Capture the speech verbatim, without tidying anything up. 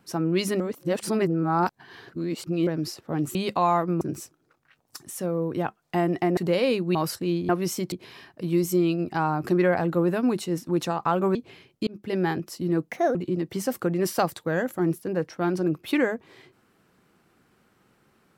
some reason there's some in ma games for instance are so yeah and and today we mostly obviously using uh, computer algorithm which is which are algorithms implement you know code in a piece of code in a software for instance that runs on a computer